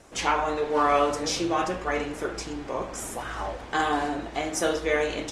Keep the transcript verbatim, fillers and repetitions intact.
traveling the world, and she wound up writing thirteen books. Wow. Um, and so it was very interesting.